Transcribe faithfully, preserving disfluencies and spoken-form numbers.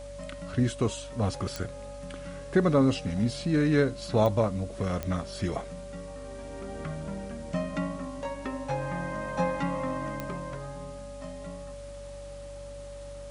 Hristos vaskrse. Tema današnje emisije je slaba nuklearna sila.